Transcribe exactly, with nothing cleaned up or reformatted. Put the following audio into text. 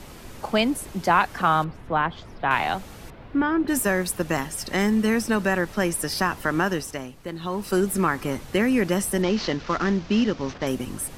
Quince.com slash style. Mom deserves the best, and there's no better place to shop for Mother's Day than Whole Foods Market. They're your destination for unbeatable savings.